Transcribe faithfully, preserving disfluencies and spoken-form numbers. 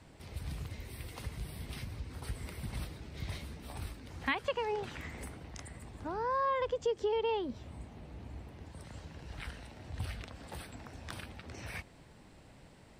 Hi, Chicory. Oh, look at you, cutie.